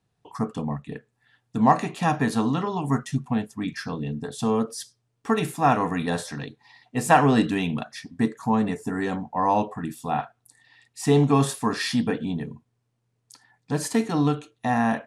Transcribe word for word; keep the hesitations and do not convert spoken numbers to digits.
crypto market. The market cap is a little over two point three trillion dollars, so it's pretty flat over yesterday. It's not really doing much. Bitcoin, Ethereum are all pretty flat. Same goes for Shiba Inu. Let's take a look at